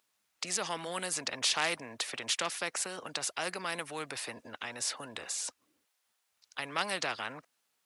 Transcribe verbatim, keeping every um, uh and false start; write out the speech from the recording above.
Diese Hormone sind entscheidend für den Stoffwechsel und das allgemeine Wohlbefinden eines Hundes. Ein Mangel daran